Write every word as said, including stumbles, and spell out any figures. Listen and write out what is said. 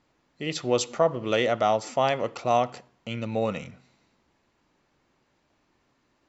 It was probably about five o'clock in the morning.